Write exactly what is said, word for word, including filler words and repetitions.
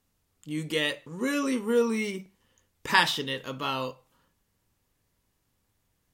You get really, really passionate about